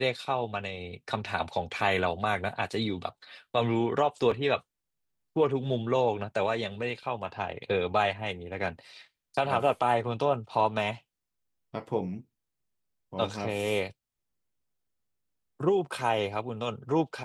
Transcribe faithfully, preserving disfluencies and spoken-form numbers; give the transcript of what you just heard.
ได้เข้ามาในคำถามของไทยเรามากนะอาจจะอยู่แบบความรู้รอบตัวที่แบบทั่วทุกมุมโลกนะแต่ว่ายังไม่ได้เข้ามาไทยเออใบให้อย่างนี้แล้วกันคำครับถามต่อไปคุณต้นพร้อมไหมครับผมพร้โอเคอมครับรูปใครครับคุณต้นรูปใคร